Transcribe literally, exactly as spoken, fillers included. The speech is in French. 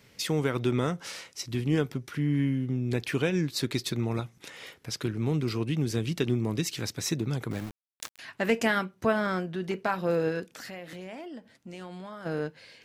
Vers demain, c'est devenu un peu plus naturel ce questionnement-là. Parce que le monde d'aujourd'hui nous invite à nous demander ce qui va se passer demain quand même. Avec un point de départ euh, très réel, néanmoins, euh,